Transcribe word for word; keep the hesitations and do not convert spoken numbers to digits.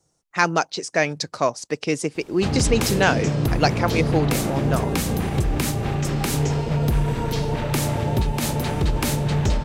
how much it's going to cost, because if it, we just need to know, like, can we afford it or not?